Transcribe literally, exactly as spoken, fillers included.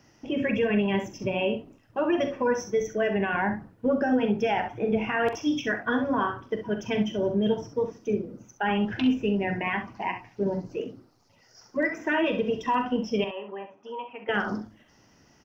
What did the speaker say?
Thank you for joining us today. Over the course of this webinar, we'll go in depth into how a teacher unlocked the potential of middle school students by increasing their math fact fluency. We're excited to be talking today with Dina Kagum,